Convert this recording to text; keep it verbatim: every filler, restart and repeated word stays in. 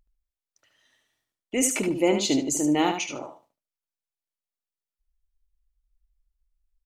This convention is a natural.